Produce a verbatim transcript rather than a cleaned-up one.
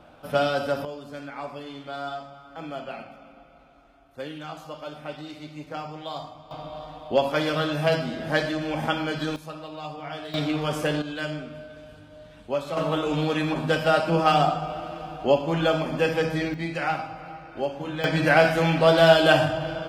فاز فوزا عظيما. أما بعد، فإن أصدق الحديث كتاب الله، وخير الهدي هدي محمد صلى الله عليه وسلم، وشر الأمور محدثاتها، وكل محدثة بدعة، وكل بدعة ضلالة،